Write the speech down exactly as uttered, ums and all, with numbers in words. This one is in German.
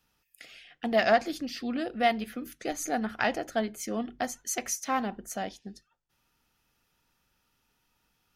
An der örtlichen Schule werden die Fünftklässler nach alter Tradition als Sextaner bezeichnet.